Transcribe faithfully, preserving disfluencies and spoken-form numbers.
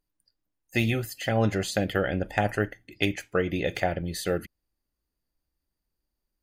The Youth Challenger Center and the Patrick H. Brady Academy serve